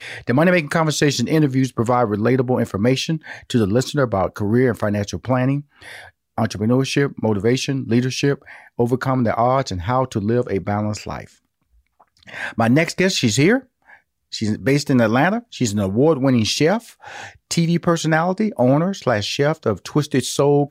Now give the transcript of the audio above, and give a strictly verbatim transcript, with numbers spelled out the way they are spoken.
The Money Making Conversation interviews provide relatable information to the listener about career and financial planning, entrepreneurship, motivation, leadership, overcoming the odds, and how to live a balanced life. My next guest, she's here. She's based in Atlanta. She's an award-winning chef, T V personality, owner slash chef of Twisted Soul